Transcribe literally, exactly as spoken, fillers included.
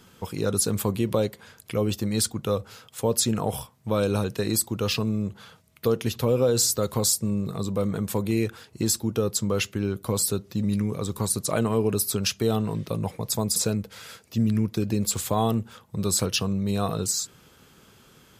auch eher das M V G-Bike, glaube ich, dem E-Scooter vorziehen, auch weil halt der E-Scooter schon deutlich teurer ist. Da kosten, also beim M V G E-Scooter zum Beispiel kostet die Minute, also kostet es ein Euro, das zu entsperren und dann nochmal zwanzig Cent die Minute, den zu fahren. Und das ist halt schon mehr als